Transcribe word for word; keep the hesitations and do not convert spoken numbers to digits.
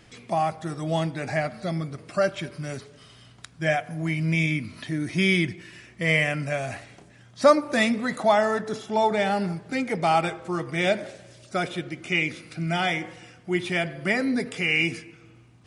spots are the ones that have some of the preciousness that we need to heed. And uh, some things require it to slow down and think about it for a bit, such as the case tonight, which had been the case